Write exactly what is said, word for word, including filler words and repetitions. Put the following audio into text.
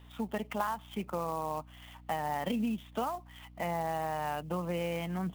super classico eh, rivisto, eh, dove non